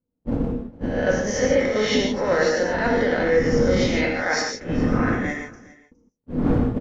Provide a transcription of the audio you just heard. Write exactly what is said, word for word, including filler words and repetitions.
A specific ocean force was founded under this oceanic crust.